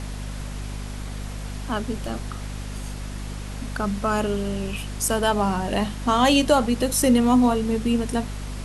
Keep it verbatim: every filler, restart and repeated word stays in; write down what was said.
अभी तक गब्बर सदाबहार है। हाँ, ये तो अभी तक सिनेमा हॉल में भी मतलब